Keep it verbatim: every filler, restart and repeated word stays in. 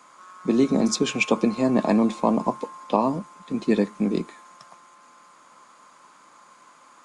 Wir legen einen Zwischenstopp in Herne ein und fahren ab da den direkten Weg.